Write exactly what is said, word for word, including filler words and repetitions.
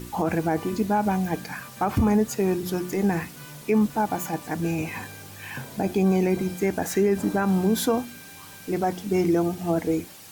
hore badudi ba bangata ba fumane tshebeletso tsena empa ba sa tlameha, ba kenyeleditse basebetsi ba mmuso le batho ba leng hore